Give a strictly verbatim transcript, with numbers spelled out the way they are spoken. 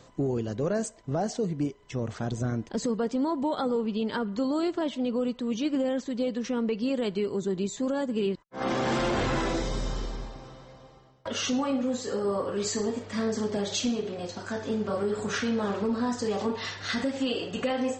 او اویلادور است و صاحب چهار فرزند. صحبت ما با علاوالدین عبدالله فجرنگار توجیک در استودیوی دوشنبگی رادیو آزادی صورت گرفت. شما امروز رسالت طنز رو در چی می‌بینید؟ فقط این برای خوشی مردم هست یا یکون هدف دیگر نیست؟